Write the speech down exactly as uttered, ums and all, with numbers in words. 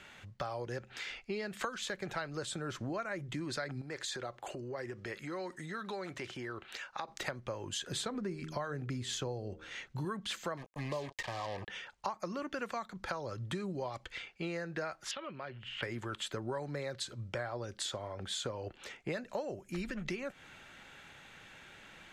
about it. And first, second time listeners, what I do is I mix it up quite a bit. You're you're going to hear up tempos, some of the R and B soul, groups from Motown, a little bit of acapella, doo-wop, and uh, some of my favorites, the romance ballad songs. So, and oh, even dance.